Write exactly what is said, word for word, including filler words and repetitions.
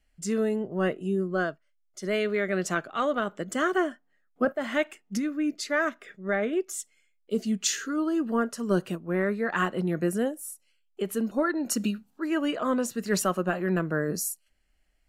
doing what you love. Today, we are going to talk all about the data. What the heck do we track, right? If you truly want to look at where you're at in your business, it's important to be really honest with yourself about your numbers.